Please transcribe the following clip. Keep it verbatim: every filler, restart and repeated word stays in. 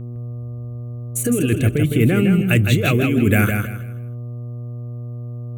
Saboda littafai kenan ajiye a wuri guda.